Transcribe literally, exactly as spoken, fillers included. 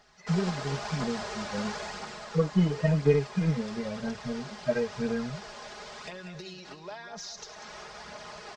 Kan gerektiğini ya bir yerden sonra para yatırımı. And the last